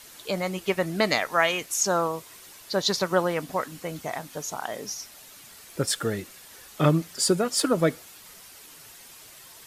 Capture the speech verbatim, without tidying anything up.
in any given minute, right? So, so it's just a really important thing to emphasize. That's great. Um, so that's sort of like